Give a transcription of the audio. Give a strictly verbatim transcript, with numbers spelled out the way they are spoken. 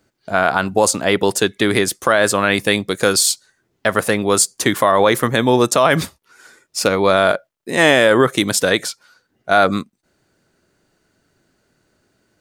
uh, and wasn't able to do his prayers on anything because everything was too far away from him all the time. So, uh, yeah, rookie mistakes. Um,